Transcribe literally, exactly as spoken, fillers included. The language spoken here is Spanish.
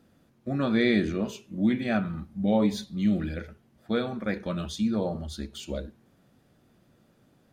Uno de ellos, William Boyce Mueller, fue un reconocido homosexual.